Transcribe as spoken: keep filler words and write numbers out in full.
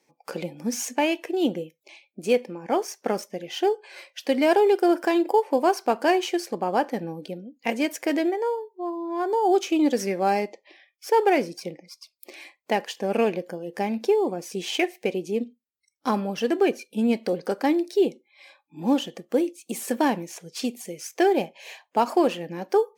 Клянусь своей книгой, Дед Мороз просто решил, что для роликовых коньков у вас пока еще слабоваты ноги, а детское домино, оно очень развивает сообразительность. Так что роликовые коньки у вас еще впереди. А может быть и не только коньки. Может быть и с вами случится история, похожая на ту,